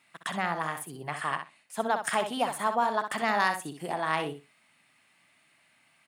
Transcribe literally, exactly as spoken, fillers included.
ลัคนาราศีนะคะสำหรับใครที่อยากทราบว่าลัคนาราศีคืออะไร